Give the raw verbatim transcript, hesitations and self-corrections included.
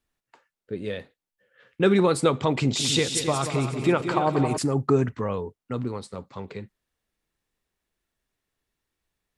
But yeah, nobody wants no pumpkin shit, shit Sparky. Sparky. If you're not carbonated, it's no good, bro. Nobody wants no pumpkin.